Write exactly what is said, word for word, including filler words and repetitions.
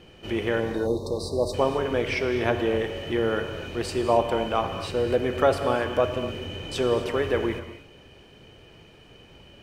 Be here in the auto, so that's one way to make sure you have the, your receive out there and down. So let me press my button zero three that we